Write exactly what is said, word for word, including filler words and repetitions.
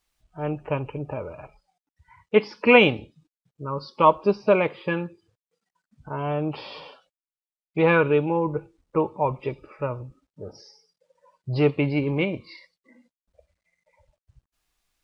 and content aware. It's clean. Now stop this selection, and we have removed two objects from this J P G image.